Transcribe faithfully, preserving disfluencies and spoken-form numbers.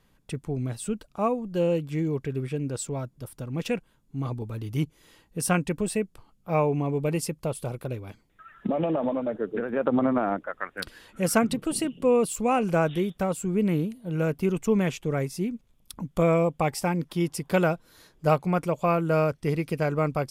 ټیپو محسود او د جیو ټلویزیون د سوات دفتر مشر محبوب علي دي. احسان ټیپو صاحب او محبوب علي صاحب تاسو ته هرکلی وایم. مننه مننه کاکړ زیاته مننه کاکړ صاحب. احسان ټیپو صاحب سوال دا دی تاسو وینئ ل تیر څو میاشتو راځي په پاکستان کې چې کله د حکومت لخوا له تحریک طالبان